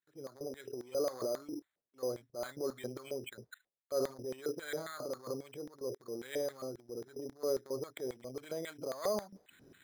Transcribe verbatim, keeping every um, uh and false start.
sino como que su vida laboral los está envolviendo mucho. O sea, como que ellos se dejan atrapar mucho por los problemas y por ese tipo de cosas que de pronto tienen en el trabajo